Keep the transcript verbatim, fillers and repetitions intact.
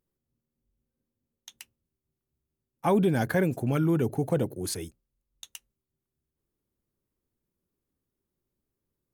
Audu na karin kumallo da koko da ƙosai.